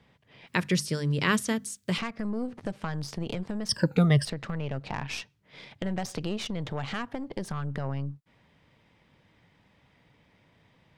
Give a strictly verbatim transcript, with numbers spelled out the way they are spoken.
After stealing the assets, the hacker moved the funds to the infamous CryptoMixer Tornado Cash. An investigation into what happened is ongoing.